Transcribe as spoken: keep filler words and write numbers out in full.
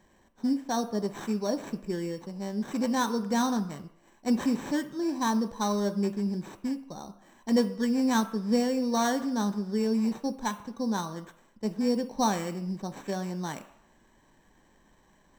He felt that if she was superior to him, she did not look down on him, and she certainly had the power of making him speak well, and of bringing out the very large amount of real useful practical knowledge that he had acquired in his Australian life.